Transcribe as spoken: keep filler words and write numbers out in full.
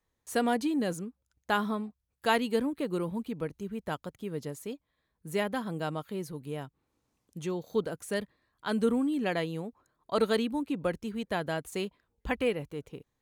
سماجی نظم تاہم کاریگروں کے گروہوں کی بڑھتی ہوئی طاقت کی وجہ سے زیادہ ہنگامہ خیز ہو گیا، جو خود اکثر اندرونی لڑائیوں اور غریبوں کی بڑھتی ہوئی تعداد سے پھٹے رہتے تھے۔